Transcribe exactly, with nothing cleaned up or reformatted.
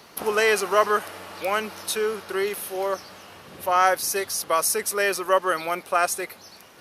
Multiple layers of rubber, one, two, three, four, five, six, about six layers of rubber and one plastic.